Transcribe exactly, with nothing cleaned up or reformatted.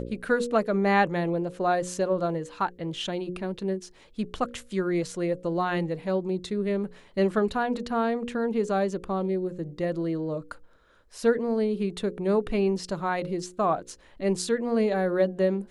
He cursed like a madman when the flies settled on his hot and shiny countenance. He plucked furiously at the line that held me to him, and from time to time turned his eyes upon me with a deadly look. Certainly he took no pains to hide his thoughts, and certainly I read them